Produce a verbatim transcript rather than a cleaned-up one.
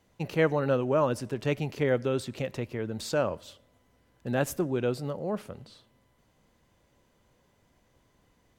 taking care of one another well is that they're taking care of those who can't take care of themselves. And that's the widows and the orphans.